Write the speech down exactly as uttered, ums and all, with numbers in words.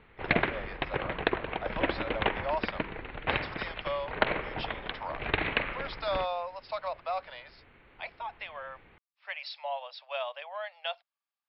Okay, et cetera. I hope so. That would be awesome. Thanks for the info, Eugene and Toronto. First, uh, let's talk about the balconies. I thought they were pretty small as well. They weren't nothing.